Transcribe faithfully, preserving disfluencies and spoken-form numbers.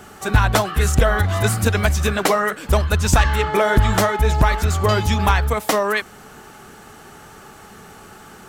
And I don't get scared. Listen to the message in the word. Don't let your sight get blurred. You heard this righteous word, you might prefer it.